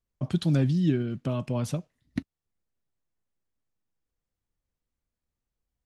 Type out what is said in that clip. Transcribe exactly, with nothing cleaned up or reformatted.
un peu ton avis euh, par rapport à ça.